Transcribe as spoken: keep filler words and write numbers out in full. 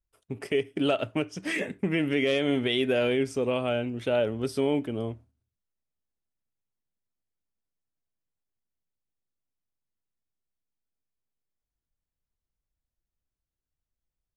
اوكي لا بس بيبقى جاية من بعيدة اوي بصراحة، يعني مش عارف بس ممكن اه.